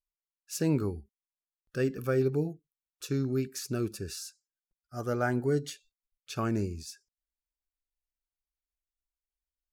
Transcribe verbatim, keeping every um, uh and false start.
Single. Date available, two weeks notice. Other language, Chinese.